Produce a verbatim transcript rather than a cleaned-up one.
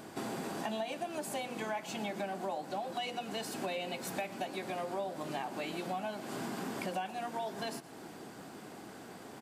And lay them the same direction you're going to roll. Don't lay them this way and expect that you're going to roll them that way. You want to, because I'm going to roll this